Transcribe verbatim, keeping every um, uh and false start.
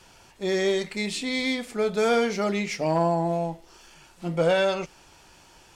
et qui siffle de jolis chants. Berger